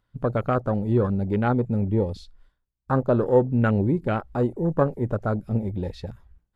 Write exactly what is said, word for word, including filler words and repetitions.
pagkakataong iyon na ginamit ng Diyos ang kaloob ng wika ay upang itatag ang iglesia.